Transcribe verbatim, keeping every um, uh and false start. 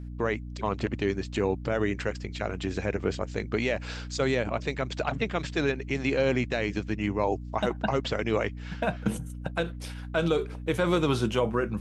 great time to be doing this job. Very interesting challenges ahead of us, I think. But yeah, so yeah, I think I'm st- I think I'm still in, in the early days of the new role. I hope I hope so anyway. and and look, if ever there was a job written